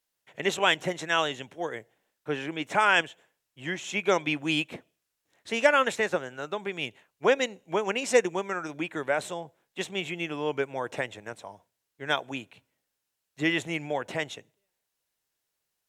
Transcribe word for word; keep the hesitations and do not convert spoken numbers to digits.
And this is why intentionality is important, because there's going to be times you're she's going to be weak. So you got to understand something. Now, don't be mean. Women, when, when he said women are the weaker vessel, just means you need a little bit more attention. That's all. You're not weak. You just need more attention.